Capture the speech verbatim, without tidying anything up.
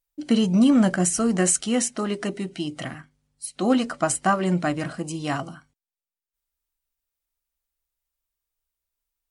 Перед ним на косой доске столика пюпитра. Столик поставлен поверх одеяла.